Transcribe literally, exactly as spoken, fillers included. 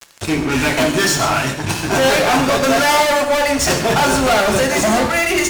Think we're back on this high. I haven't got the layer of Wellington as well, so this is really